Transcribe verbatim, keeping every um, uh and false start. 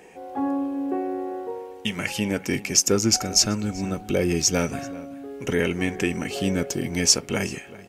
Imagínate que estás descansando en una playa aislada. Realmente imagínate en esa playa.